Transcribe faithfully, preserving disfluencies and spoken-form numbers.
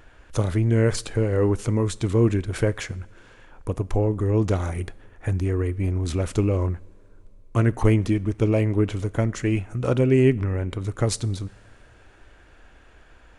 Thavi nursed her with the most devoted affection, but the poor girl died, and the Arabian was left alone, unacquainted with the language of the country and utterly ignorant of the customs of